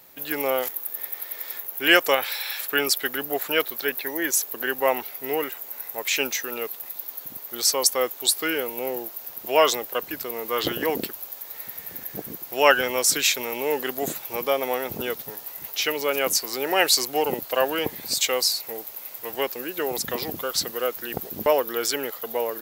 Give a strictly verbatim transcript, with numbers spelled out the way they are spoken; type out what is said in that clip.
Середина лета, в принципе, грибов нету, третий выезд, по грибам ноль, вообще ничего нету. Леса стоят пустые, но влажные, пропитанные, даже елки влагой насыщенные, но грибов на данный момент нету. Чем заняться? Занимаемся сбором травы. Сейчас вот в этом видео расскажу, как собирать липу. Рыбалок для зимних рыбалок.